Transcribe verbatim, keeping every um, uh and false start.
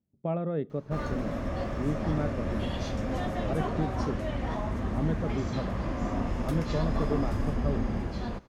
ଗୋପାଳର ଏକଥା ଶୁଣି ରୁକ୍ମିଣୀ କହିଲେ, ଆରେ ଚୁପ୍ ଚୁପ୍, ଆମେ ତ ବିଧବା, ଆମେ କ'ଣ କେବେ ମାଛ ଖାଉ?